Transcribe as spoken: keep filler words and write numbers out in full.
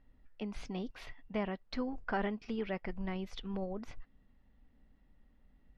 In snakes, there are two currently recognized modes.